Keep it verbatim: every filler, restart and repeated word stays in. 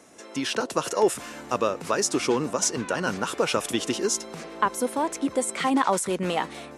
Die Stadt wacht auf, aber weißt du schon, was in deiner Nachbarschaft wichtig ist? Ab sofort gibt es keine Ausreden mehr.